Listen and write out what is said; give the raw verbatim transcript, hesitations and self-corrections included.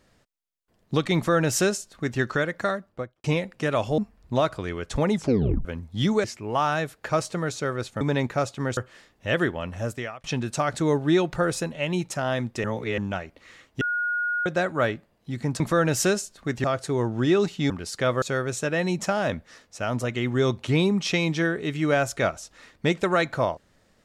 Looking for an assist with your credit card, but can't get a hold? Luckily, with twenty-four seven U S live customer service from human and customers, everyone has the option to talk to a real person anytime, day or night. You heard that right. You can talk for an assist with your talk to a real human discover service at any time. Sounds like a real game changer if you ask us. Make the right call.